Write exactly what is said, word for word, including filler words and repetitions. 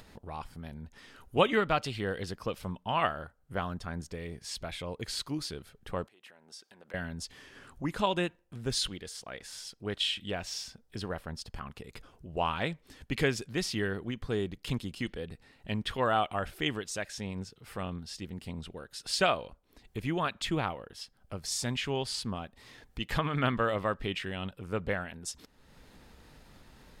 Rothman. What you're about to hear is a clip from our Valentine's Day special exclusive to our patrons and the Barons. We called it The Sweetest Slice, which, yes, is a reference to pound cake. Why? Because this year we played Kinky Cupid and tore out our favorite sex scenes from Stephen King's works. So, if you want two hours of sensual smut, become a member of our Patreon, The Barons.